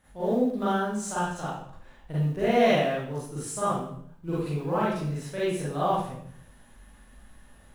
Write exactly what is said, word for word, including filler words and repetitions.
Old Man sat up, and there was the sun, looking right in his face and laughing.